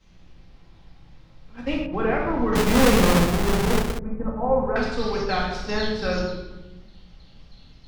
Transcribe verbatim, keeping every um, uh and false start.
I think whatever we're doing, we can all wrestle with that sense of